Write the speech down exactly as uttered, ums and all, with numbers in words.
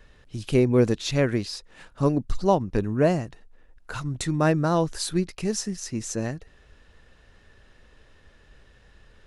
He came where the cherries hung plump and red. "Come to my mouth, sweet kisses," he said.